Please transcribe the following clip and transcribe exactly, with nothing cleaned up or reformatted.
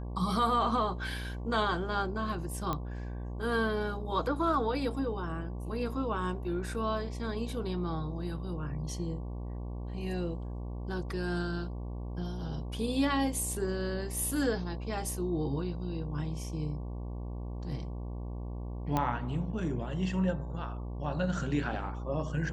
哦，那那那还不错。嗯，我的话我也会玩，我也会玩，比如说像英雄联盟，我也会玩一些，还有那个呃 P S 四还 P S 五，我也会玩一些。对，哇，您会玩英雄联盟啊？哇，那很厉害啊，和很少。